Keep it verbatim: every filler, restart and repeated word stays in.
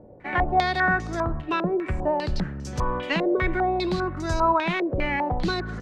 I get a growth mindset, then my brain will grow and get much